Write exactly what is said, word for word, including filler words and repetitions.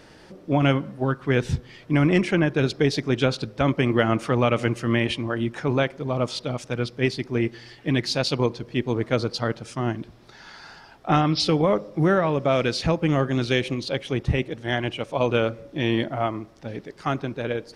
Want to work with, you know, an intranet that is basically just a dumping ground for a lot of information, where you collect a lot of stuff that is basically inaccessible to people because it's hard to find. Um, so what we're all about is helping organizations actually take advantage of all the, uh, um, the, the content that it's